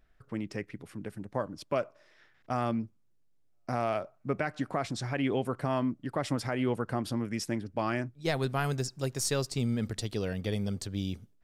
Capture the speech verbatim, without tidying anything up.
when you take people from different departments. But um, uh, but back to your question. So how do you overcome, your question was, how do you overcome some of these things with buy-in? Yeah, with buy-in with this, like the sales team in particular, and getting them to be